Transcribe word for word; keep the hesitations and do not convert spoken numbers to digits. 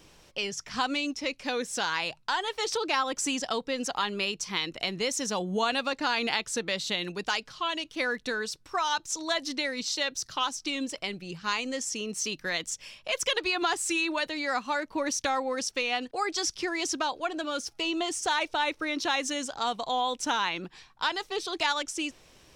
is coming to Kosai. Unofficial Galaxies opens on May tenth, and this is a one-of-a-kind exhibition with iconic characters, props, legendary ships, costumes, and behind-the-scenes secrets. It's going to be a must-see whether you're a hardcore Star Wars fan or just curious about one of the most famous sci-fi franchises of all time. Unofficial Galaxies